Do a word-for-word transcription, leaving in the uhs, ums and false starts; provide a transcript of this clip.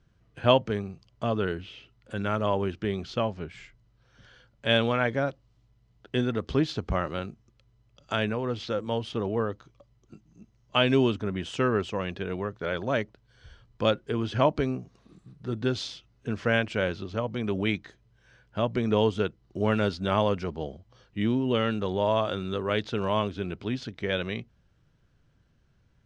helping others and not always being selfish. And when I got into the police department, I noticed that most of the work I knew was going to be service-oriented work that I liked, but it was helping the disenfranchised, it was helping the weak, helping those that weren't as knowledgeable. You learned the law and the rights and wrongs in the police academy.